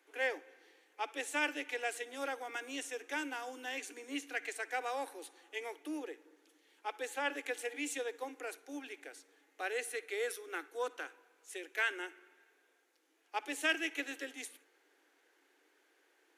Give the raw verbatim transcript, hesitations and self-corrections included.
creo. A pesar de que la señora Guamaní es cercana a una ex ministra que sacaba ojos en octubre, a pesar de que el servicio de compras públicas parece que es una cuota cercana, a pesar de que desde el distrito